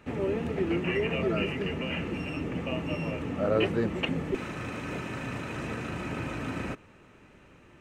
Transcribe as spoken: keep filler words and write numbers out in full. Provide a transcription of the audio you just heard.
Arazideyim.